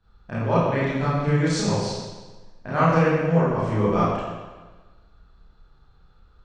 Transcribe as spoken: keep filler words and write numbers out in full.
And what made you come here yourselves? And are there any more of you about?